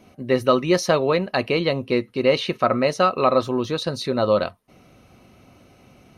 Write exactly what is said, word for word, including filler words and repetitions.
des del dia següent aquell en què adquireixi fermesa la resolució sancionadora.